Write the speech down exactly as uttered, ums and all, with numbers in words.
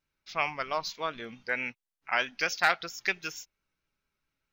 from my lost volume, then I'll just have to skip this